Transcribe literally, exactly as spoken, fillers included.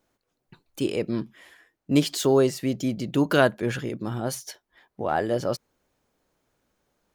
die eben nicht so ist wie die, die du gerade beschrieben hast, wo alles aus